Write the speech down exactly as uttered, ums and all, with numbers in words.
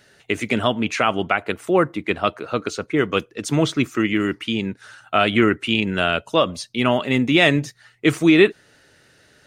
If you can help me travel back and forth, you could hook, hook us up here. But it's mostly for European uh, European uh, clubs, you know. And in the end, if we did,